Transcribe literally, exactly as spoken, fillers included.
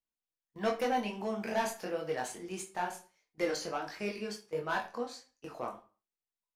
No queda ningún rastro de las listas de los evangelios de Marcos y Juan.